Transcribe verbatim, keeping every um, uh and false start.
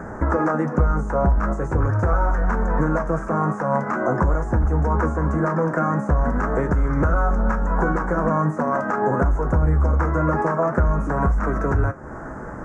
Con la dispensa, sei solo te nella tua stanza. Ancora senti un vuoto, senti la mancanza. E di me, quello che avanza. Una foto ricordo della tua vacanza. Non ascolto lei.